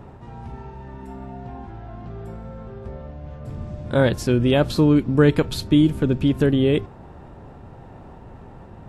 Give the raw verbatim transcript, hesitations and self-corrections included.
Alright, so the absolute breakup speed for the P thirty-eight.